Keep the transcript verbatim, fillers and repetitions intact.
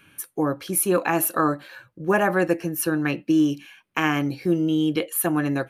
or P C O S or whatever the concern might be, and who need someone in their